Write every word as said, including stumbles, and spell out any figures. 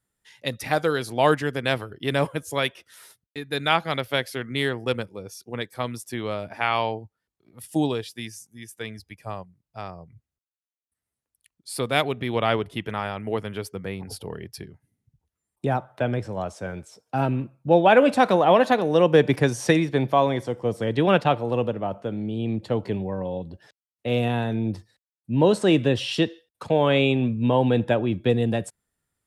and Tether is larger than ever. You know, it's like it, the knock-on effects are near limitless when it comes to uh, how foolish these these things become. Um, so that would be what I would keep an eye on more than just the main story too. Yeah, that makes a lot of sense. Um, well, why don't we talk? A, I want to talk a little bit because Sadie's been following it so closely. I do want to talk a little bit about the meme token world and mostly the shitcoin moment that we've been in. That's